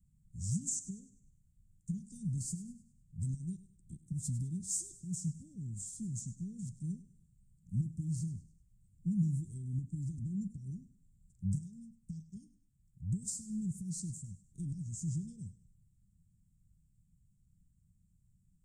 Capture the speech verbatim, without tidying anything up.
jusqu'au trente et un décembre de l'année considérée, si on suppose, si on suppose que le paysan, ou le, euh, le paysan dont nous parlons gagne par an deux cent mille francs C F A. Et là, je suis généreux.